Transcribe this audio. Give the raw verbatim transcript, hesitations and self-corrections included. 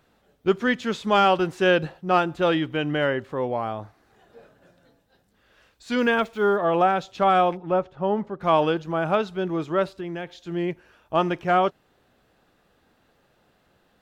The preacher smiled and said, "Not until you've been married for a while." Soon after our last child left home for college, my husband was resting next to me on the couch.